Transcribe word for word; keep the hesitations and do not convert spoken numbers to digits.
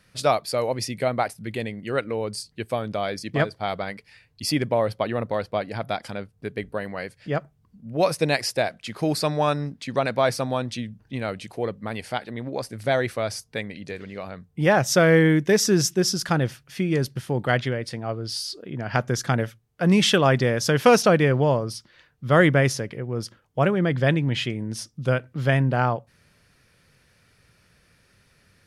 Up. So obviously going back to the beginning, you're at Lords, your phone dies, you buy yep. this power bank, you see the Boris bike, you're on a Boris bike, you have that kind of the big brainwave. Yep. What's the next step? Do you call someone? Do you run it by someone? Do you, you know, do you call a manufacturer? I mean, what's the very first thing that you did when you got home? Yeah. So this is, this is kind of a few years before graduating. I was, you know, had this kind of initial idea. So first idea was very basic. It was, why don't we make vending machines that vend out